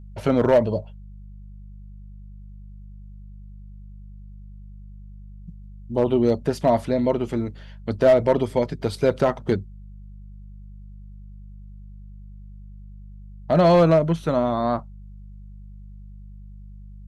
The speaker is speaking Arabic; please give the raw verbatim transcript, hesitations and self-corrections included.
افلام الرعب بقى برضه بتسمع افلام برضه في ال... بتاع برضه في وقت التسليه بتاعك كده. انا اه لا بص انا